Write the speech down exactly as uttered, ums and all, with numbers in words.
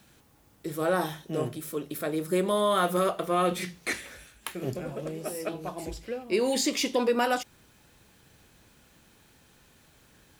Et voilà, donc mmh. il, faut, il fallait vraiment avoir, avoir du... Ah oui, c'est... Et où c'est que je suis tombée malade?